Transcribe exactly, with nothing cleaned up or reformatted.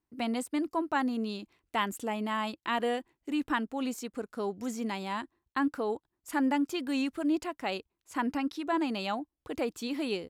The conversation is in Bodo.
मेनेजमेन्ट कम्पानिनि दानस्लायनाय आरो रिफान्ड पलिसिफोरखौ बुजिनाया आंखौ सानदांथि गैयैफोरनि थाखाय सानथांखि बानायनायाव फोथायथि होयो।